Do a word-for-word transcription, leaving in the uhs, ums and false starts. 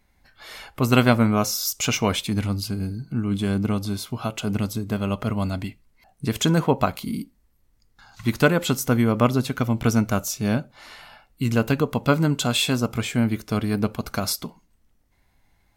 Pozdrawiamy Was z przeszłości, drodzy ludzie, drodzy słuchacze, drodzy developer wannabe. Dziewczyny, chłopaki. Wiktoria przedstawiła bardzo ciekawą prezentację i dlatego po pewnym czasie zaprosiłem Wiktorię do podcastu.